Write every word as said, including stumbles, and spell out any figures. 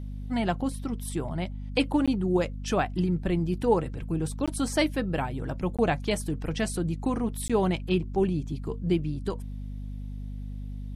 nella costruzione e con i due, cioè l'imprenditore per cui lo scorso sei febbraio la procura ha chiesto il processo di corruzione e il politico De Vito,